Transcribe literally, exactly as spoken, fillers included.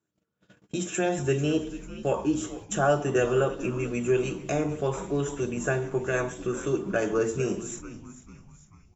He stressed the need for each child to develop individually and for schools to design programs to suit diverse needs.